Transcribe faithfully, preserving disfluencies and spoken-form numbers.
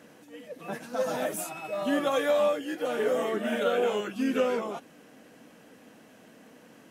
유다요 유다요 유다요 유다요